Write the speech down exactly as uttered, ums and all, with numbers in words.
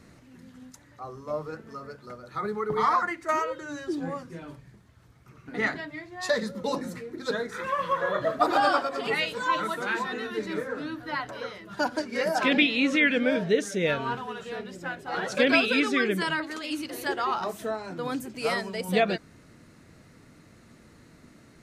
I love it, love it, love it. How many more do we have? I already tried to do this once. Yeah. Chase, please give me the Chase. Hey, hey, what you should do is just move that in. Yeah. It's going to be easier to move this in. No, I don't want to do it. Just try to It's going to be easier to... Those are the ones that are really easy to set off. I'll try. The ones at the end. They said yeah, but